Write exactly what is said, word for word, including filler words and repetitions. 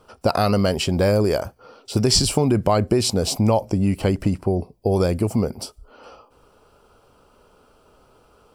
that Anna mentioned earlier. So this is funded by business, not the U K people or their government.